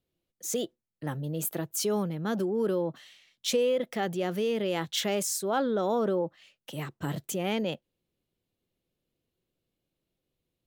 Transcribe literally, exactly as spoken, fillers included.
Sì, l'amministrazione Maduro cerca di avere accesso all'oro che appartiene